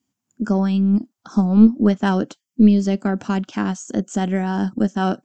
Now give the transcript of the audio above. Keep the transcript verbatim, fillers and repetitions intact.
going home without music or podcasts, et cetera, without